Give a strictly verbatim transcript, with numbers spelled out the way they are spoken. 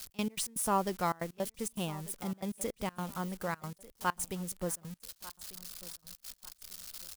Anderson saw the guard lift his hands and then sit down on the ground, clasping his bosom.